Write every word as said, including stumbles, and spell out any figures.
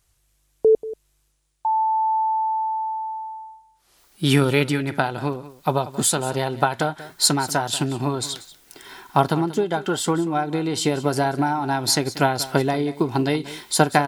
यो radio Nepal हो। अब कुशल अर्यालबाट समाचार सुन्नुहोस्। अर्थमन्त्री डाक्टर स्वर्णिम वाग्लेले शेयर बजारमा अनावश्यक त्रास फैलाइएको भन्दै सरकार